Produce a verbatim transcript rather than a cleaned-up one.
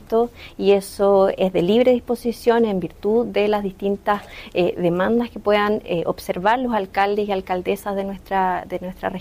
y eso es de libre disposición en virtud de las distintas eh, demandas que puedan eh, observar los alcaldes y alcaldesas de nuestra, de nuestra región.